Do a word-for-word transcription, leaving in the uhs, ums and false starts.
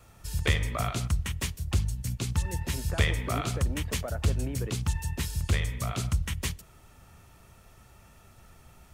Pemba. No necesitamos pedir permiso para ser libres. Pemba.